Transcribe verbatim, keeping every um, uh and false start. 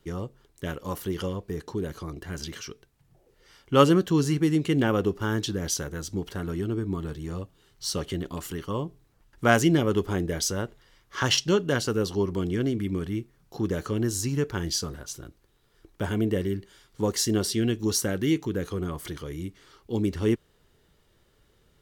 یا در آفریقا به کودکان تزریق شد. لازم توضیح بدیم که نود و پنج درصد از مبتلایان به مالاریا ساکن آفریقا و از این نود و پنج درصد هشتاد درصد از قربانیان این بیماری کودکان زیر پنج سال هستند. به همین دلیل واکسیناسیون گسترده کودکان آفریقایی امیدهای